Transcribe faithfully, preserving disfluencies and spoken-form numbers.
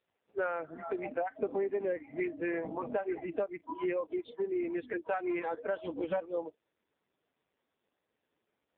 na Wisłowicach, to pojedynek między Montami z Litowic i okolicznymi mieszkańcami a Strażą Pożarną